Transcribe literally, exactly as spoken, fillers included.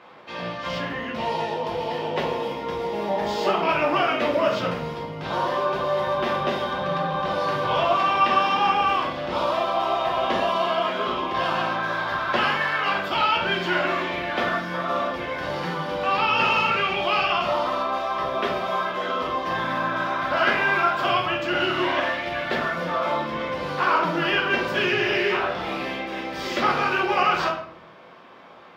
Somebody run to worship.